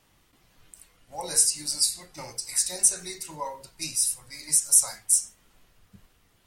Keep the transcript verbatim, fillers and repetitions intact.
Wallace uses footnotes extensively throughout the piece for various asides.